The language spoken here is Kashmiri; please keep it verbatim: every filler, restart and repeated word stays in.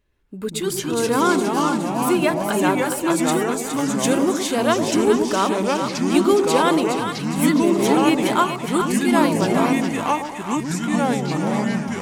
بہٕ چھس حیران ز یتھ علاقس منٛز چھ جرمک شرح یوت کم۔ یہ گوٚو جانے ز مےٚ میوٗل ییٚتہ اکھ رُت کرایہ مکان۔